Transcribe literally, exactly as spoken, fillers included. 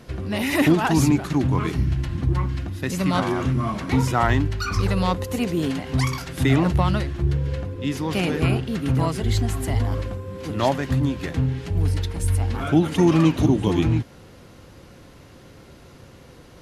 Ne, kulturni važno. Krugovi. Festival. Dizajn. Idemo opet tribine. Film. Da ponovim. Izložbe. T V i video. Pozorišna scena. Nove knjige. Muzička scena. Kulturni krugovi.